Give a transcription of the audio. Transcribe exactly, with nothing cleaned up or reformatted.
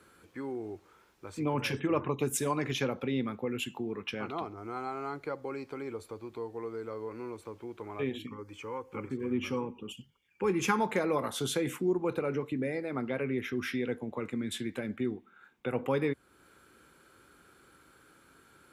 più la Non c'è più sicurezza. la protezione che c'era prima, quello sicuro, Ah no, certo. non hanno anche abolito lì lo statuto, quello dei lavori, non lo statuto, ma Sì, sì, l'articolo diciotto, mi l'articolo sembra, no? diciotto, sì. Poi diciamo che allora, se sei furbo e te la giochi bene, magari riesci a uscire con qualche mensilità in più, però poi devi